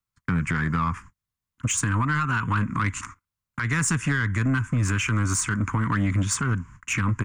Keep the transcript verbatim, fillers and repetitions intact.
kind of dragged off. Interesting. I wonder how that went. Like, I guess if you're a good enough musician, there's a certain point where you can just sort of jump